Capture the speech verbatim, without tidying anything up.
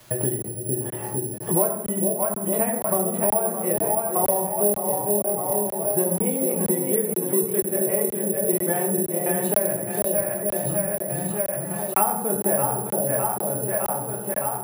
What we, what we can control is the meaning we give to situation, event, and challenge. Answer, answer, answer, answer, answer.